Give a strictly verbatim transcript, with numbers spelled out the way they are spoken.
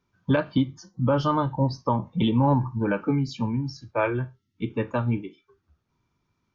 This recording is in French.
Laffitte, Benjamin Constant et les membres de la commission municipale étaient arrivés.